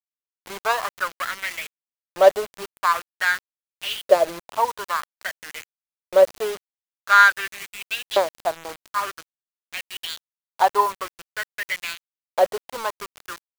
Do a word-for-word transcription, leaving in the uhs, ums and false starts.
River ꯑꯆꯧꯕ ꯑꯃ ꯂꯩ, ꯃꯗꯨꯒꯤ ꯁꯥꯏꯗꯇ ꯑꯩ ꯒꯥꯔꯤ ꯊꯧꯗꯨꯅ ꯆꯠꯂꯨꯔꯦ꯫ ꯃꯁꯤ ꯀꯥꯕꯦꯔꯤꯅ ꯁꯝꯅꯩ ꯍꯥꯏꯔꯤꯕꯅꯤ, ꯑꯗꯨꯅ ꯑꯗꯣꯝꯗꯒꯤ ꯆꯠꯄꯗꯅ ꯑꯗꯨꯛꯀꯤ ꯃꯇꯤꯛꯁꯨ